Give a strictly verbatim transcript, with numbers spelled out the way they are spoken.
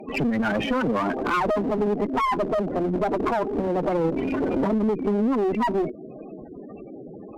She may not assure you. I don't believe that Father Benson has ever taught me that any ammunition you haven't